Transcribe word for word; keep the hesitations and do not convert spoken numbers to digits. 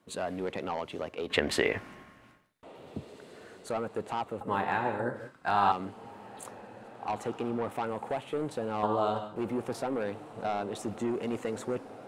uh, newer technology like H M C. So I'm at the top of my hour. Um, I'll take any more final questions, and I'll uh, leave you with a summary. Uh, is to do anything switch.